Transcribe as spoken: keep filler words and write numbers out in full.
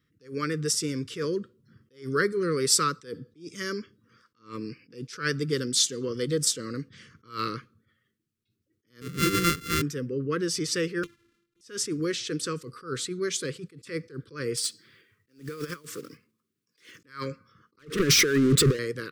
They wanted to see him killed. They regularly sought to beat him. Um, they tried to get him stoned. Well, they did stone him. Uh, and him. Well, what does he say here? He says he wished himself a curse. He wished that he could take their place and to go to hell for them. Now, I can assure you today that